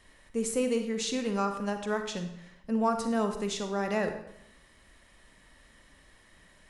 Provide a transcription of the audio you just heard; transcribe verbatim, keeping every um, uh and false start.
They say they hear shooting off in that direction and want to know if they shall ride out.